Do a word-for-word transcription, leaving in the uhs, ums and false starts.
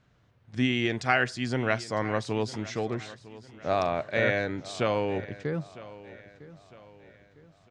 the entire season rests on Russell Wilson's shoulders, uh, and so. Very true.